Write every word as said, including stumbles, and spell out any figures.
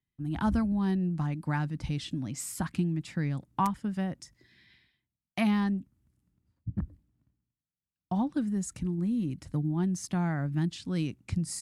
on the other one by gravitationally sucking material off of it. And all of this can lead to the one star eventually consuming